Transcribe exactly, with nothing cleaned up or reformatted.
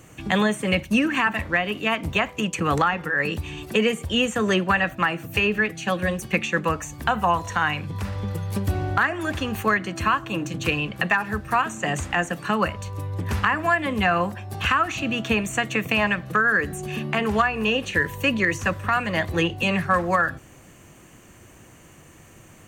And listen, if you haven't read it yet, Get Thee to a Library. It is easily one of my favorite children's picture books of all time. I'm looking forward to talking to Jane about her process as a poet. I want to know how she became such a fan of birds and why nature figures so prominently in her work.